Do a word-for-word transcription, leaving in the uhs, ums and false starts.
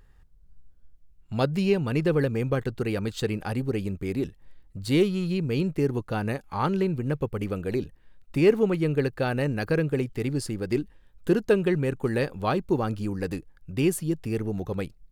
மத்திய மனிதவள மேம்பாட்டுத்துறை அமைச்சரின் அறிவுரையின் பேரில், ஜேஈஈ மெயின் தேர்வுக்கான ஆன்லைன் விண்ணப்ப படிவங்களில், தேர்வு மையங்களுக்கான நகரங்களைத் தெரிவு செய்வதில் திருத்தங்கள் மேற்கொள்ள வாய்ப்பு வாங்கியுள்ளது தேசிய தேர்வு முகமை.